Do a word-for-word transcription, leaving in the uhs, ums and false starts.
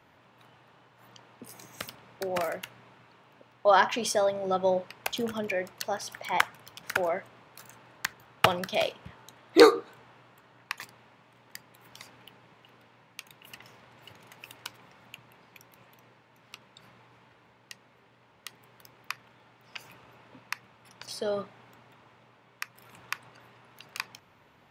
for, well, actually selling level two hundred plus pet for one K. So